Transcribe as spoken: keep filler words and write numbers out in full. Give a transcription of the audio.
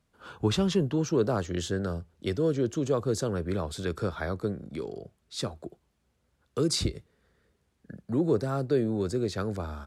我相信多数的大学生呢，也都会觉得助教课上来比老师的课还要更有效果。而且，如果大家对于我这个想法